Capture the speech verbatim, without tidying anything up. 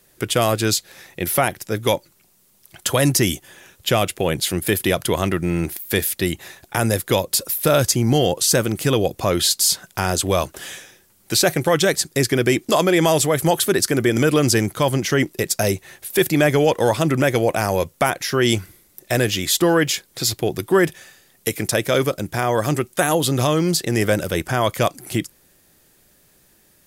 for chargers. In fact, they've got twenty charge points from fifty up to one hundred fifty, and they've got thirty more seven kilowatt posts as well. The second project is going to be not a million miles away from Oxford. It's going to be in the Midlands in Coventry. It's a fifty megawatt or one hundred megawatt hour battery energy storage to support the grid. It can take over and power one hundred thousand homes in the event of a power cut. Keep